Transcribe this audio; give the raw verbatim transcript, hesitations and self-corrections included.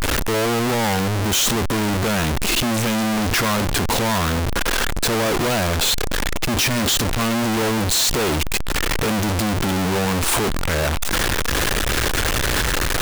All along the slippery bank he vainly tried to climb, till at last he chanced upon the old stake and the deeply worn footpath.